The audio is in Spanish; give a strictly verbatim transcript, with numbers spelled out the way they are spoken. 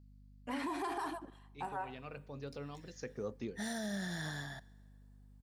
Y como ya no respondió otro nombre, se quedó tío.